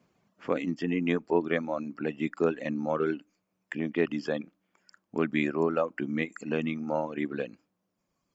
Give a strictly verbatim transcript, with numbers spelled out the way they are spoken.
For instance, a new program on biological and moral curricular design will be rolled out to make learning more relevant.